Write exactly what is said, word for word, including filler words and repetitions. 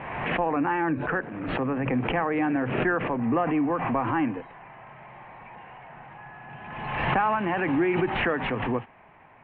fall an iron curtain so that they can carry on their fearful, bloody work behind it. Stalin had agreed with Churchill to a